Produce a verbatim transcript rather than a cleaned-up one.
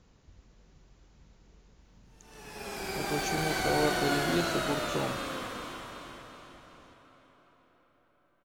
а почему салат оливье с огурцом?